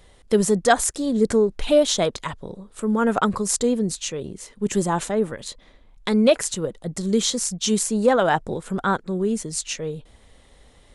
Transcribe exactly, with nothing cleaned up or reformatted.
There was a dusky little pear-shaped apple from one of Uncle Stephen's trees, which was our favourite, and next to it a delicious juicy yellow apple from Aunt Louisa's tree.